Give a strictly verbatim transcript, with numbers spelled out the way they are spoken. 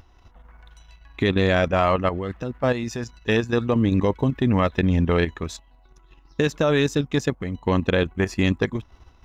que le ha dado la vuelta al país desde el domingo, continúa teniendo ecos. Esta vez el que se fue en contra del presidente